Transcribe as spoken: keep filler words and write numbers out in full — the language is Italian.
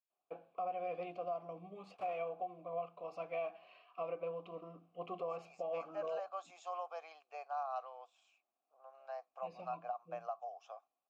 avrei preferito darlo a un museo o comunque qualcosa che avrebbe potuto, potuto sì, esporlo. Spenderle così solo per il denaro non è proprio esatto. Una gran bella cosa.